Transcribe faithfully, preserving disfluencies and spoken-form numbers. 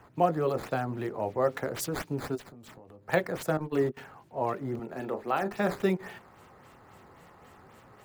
module assembly or worker assistance systems for the pack assembly or even end-of-line testing.